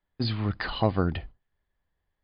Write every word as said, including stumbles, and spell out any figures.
is recovered.